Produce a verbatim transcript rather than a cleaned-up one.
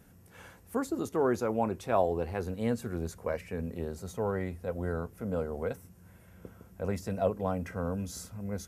The first of the stories I want to tell that has an answer to this question is the story that we're familiar with, at least in outline terms. I'm going to